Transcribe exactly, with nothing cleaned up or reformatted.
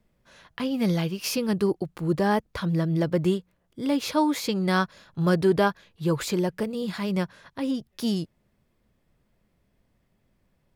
ꯑꯩꯅ ꯂꯥꯏꯔꯤꯛꯁꯤꯡ ꯑꯗꯨ ꯎꯄꯨꯗ ꯊꯝꯂꯝꯂꯕꯗꯤ ꯂꯩꯁꯧꯁꯤꯡꯅ ꯃꯗꯨꯗ ꯌꯧꯁꯤꯜꯂꯛꯀꯅꯤ ꯍꯥꯏꯅ ꯑꯩ ꯀꯤ꯫